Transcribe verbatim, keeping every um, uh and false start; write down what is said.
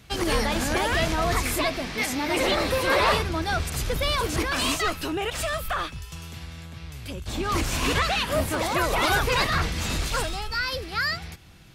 止めるチャンスだ。敵を引き出せ。お願いにゃん。